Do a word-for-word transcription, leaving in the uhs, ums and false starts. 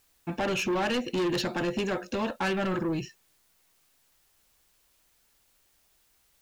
Amparo Suárez y el desaparecido actor Álvaro Ruiz.